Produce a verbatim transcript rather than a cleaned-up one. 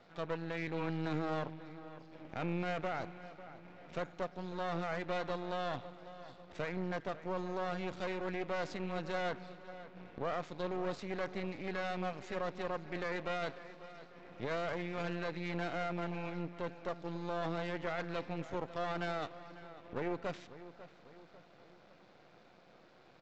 تعقب الليل والنهار. أما بعد، فاتقوا الله عباد الله، فإن تقوى الله خير لباس وزاد، وأفضل وسيلة إلى مغفرة رب العباد. يا أيها الذين آمنوا إن تتقوا الله يجعل لكم فرقانا ويكفر